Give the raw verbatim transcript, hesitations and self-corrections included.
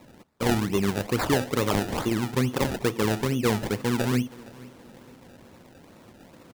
Egli veniva così a trovarsi in contrasto con le tendenze fondamentali